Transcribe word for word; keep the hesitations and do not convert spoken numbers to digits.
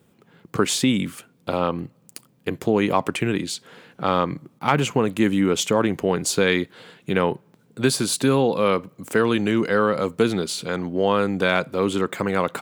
perceive um, employee opportunities. Um, I just want to give you a starting point and say, you know, this is still a fairly new era of business, and one that those that are coming out of